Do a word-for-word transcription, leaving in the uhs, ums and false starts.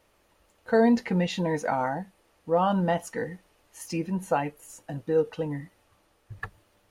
Current commissioners are: Ron Metzger, Steven Seitz and Bill Klinger.